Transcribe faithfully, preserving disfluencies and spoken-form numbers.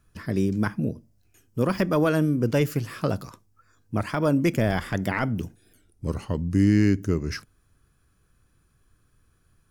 حليم محمود. نرحب أولا بضيف الحلقة. مرحبا بك يا حاج عبده. مرحب بك يا باشا.